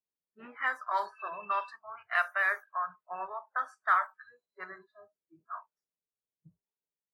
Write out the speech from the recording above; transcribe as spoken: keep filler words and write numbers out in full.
He has also notably appeared on all of the "Star Trek" television spin-offs.